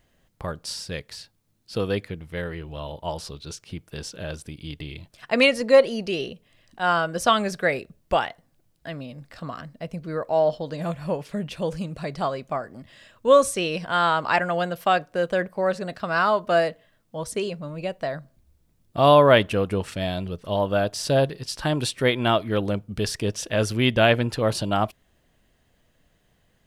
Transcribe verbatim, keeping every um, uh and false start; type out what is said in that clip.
part six. So they could very well also just keep this as the E D. I mean, it's a good E D. Um, the song is great, but I mean, come on. I think we were all holding out hope for Jolene by Dolly Parton. We'll see. Um, I don't know when the fuck the third chorus is going to come out, but we'll see when we get there. All right, JoJo fans, with all that said, it's time to straighten out your limp biscuits as we dive into our synopsis.